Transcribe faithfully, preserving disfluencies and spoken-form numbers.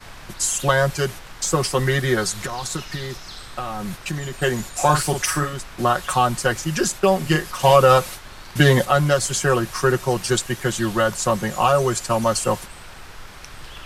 slanted. Social media is gossipy, um, communicating partial truth, lack context. You just don't get caught up being unnecessarily critical just because you read something. I always tell myself,